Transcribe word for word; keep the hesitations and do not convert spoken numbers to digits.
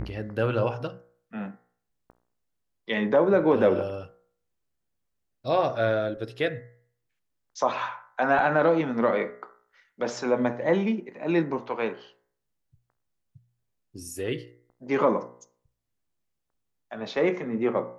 جهات دولة واحدة. مم. يعني دولة جوه دولة. آه, آه, آه الفاتيكان. صح، انا انا رأيي من رأيك، بس لما اتقال لي اتقال لي البرتغال. إزاي؟ دي غلط، انا شايف ان دي غلط.